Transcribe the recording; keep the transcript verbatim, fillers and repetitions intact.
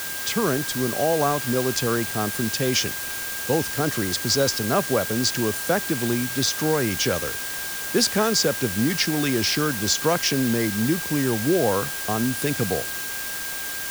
deterrent to an all-out military confrontation. Both countries possessed enough weapons to effectively destroy each other. This concept of mutually assured destruction made nuclear war unthinkable.